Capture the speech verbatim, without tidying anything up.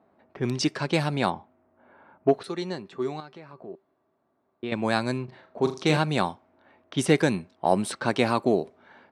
듬직하게 하며 목소리는 조용하게 하고 이의 모양은 곧게 하며 기색은 엄숙하게 하고